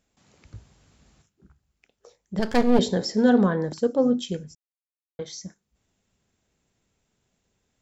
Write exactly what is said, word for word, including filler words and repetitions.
Да, конечно, все нормально, все получилось.